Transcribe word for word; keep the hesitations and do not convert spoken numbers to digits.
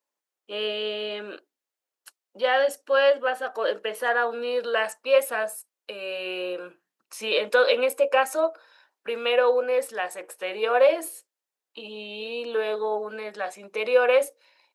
Em, ya después vas a empezar a unir las piezas. Eh, sí, entonces, en este caso, primero unes las exteriores y luego unes las interiores